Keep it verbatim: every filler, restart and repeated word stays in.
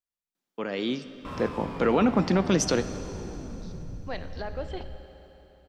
por ahí, pero, pero bueno, continúo con la historia. Bueno, la cosa es